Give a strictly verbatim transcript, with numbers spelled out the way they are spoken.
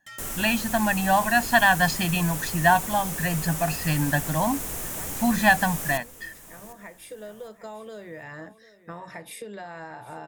L'eix de maniobra serà d'acer inoxidable al tretze per cent de crom, forjat en fred.